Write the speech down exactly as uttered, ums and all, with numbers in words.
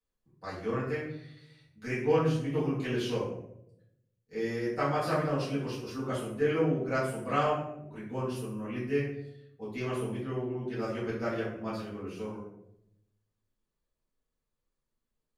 παγιώνεται. Γκριγκόνης, Μίτογλου και Λεσόρ. Ε, τα μάτσα ήταν ο Σλούκας στον Τέλο, ο Γκράτς στον Μπράουν, ο Γκριγκόνης στον Ολίντε, ο Τίμας στον Μίτογλου και τα δύο πεντάρια που μάτσα με τον Λεσόρ.